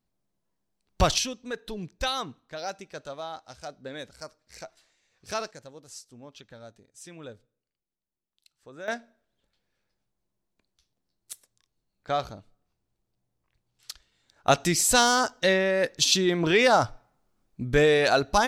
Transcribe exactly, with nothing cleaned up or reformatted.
פשוט מטומטם. קראתי כתבה אחת, באמת, אחת, אחת, אחת הכתבות הסתומות שקראתי. שימו לב. איפה זה? ככה. הטיסה אה, שהמריאה ב-אלפיים